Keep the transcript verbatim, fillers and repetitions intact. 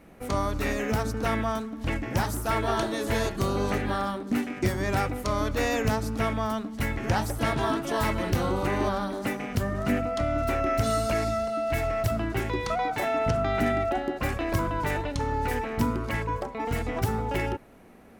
For the Rastaman, Rastaman is a good man. Give it up for the Rastaman, Rastaman trouble no one.